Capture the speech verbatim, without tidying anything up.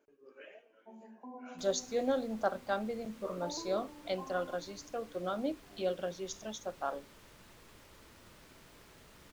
Gestiona l'intercanvi d'informació entre el registre autonòmic i el registre estatal.